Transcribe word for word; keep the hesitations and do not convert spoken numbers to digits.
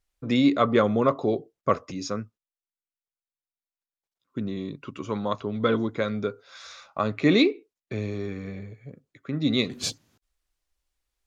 D abbiamo Monaco Partizan. Quindi tutto sommato un bel weekend anche lì, ehm, e quindi niente.